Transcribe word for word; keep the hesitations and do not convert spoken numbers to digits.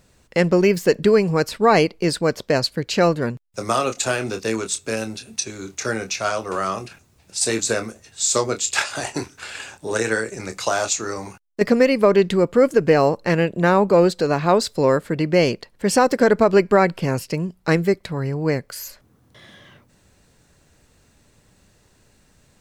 and believes that doing what's right is what's best for children. The amount of time that they would spend to turn a child around saves them so much time later in the classroom. The committee voted to approve the bill, and it now goes to the House floor for debate. For South Dakota Public Broadcasting, I'm Victoria Wicks.